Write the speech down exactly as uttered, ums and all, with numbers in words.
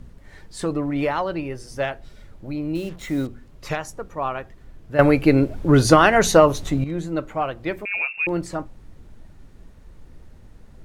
So the reality is that we need to test the product, then we can resign ourselves to using the product differently, doing something